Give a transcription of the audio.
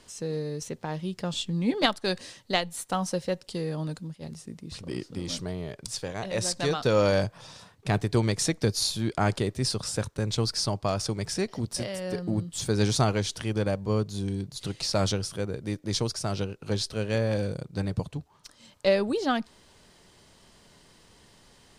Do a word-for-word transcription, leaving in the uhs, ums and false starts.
se séparer quand je suis venue. Mais en tout cas, la distance a fait qu'on a comme réalisé des choses. Des, des ouais. chemins différents. Exactement. Est-ce que tu as... Quand tu étais au Mexique, as-tu enquêté sur certaines choses qui sont passées au Mexique ou, euh... ou tu faisais juste enregistrer de là-bas du, du truc qui s'enregistrerait, de, des, des choses qui s'enregistreraient de n'importe où? Euh, oui, j'en...